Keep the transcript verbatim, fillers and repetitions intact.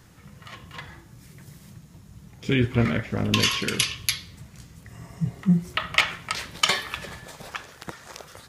So you just put them extra on to make sure. Mm-hmm.